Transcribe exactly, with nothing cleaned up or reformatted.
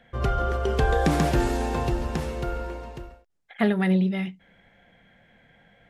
Hallo meine Liebe.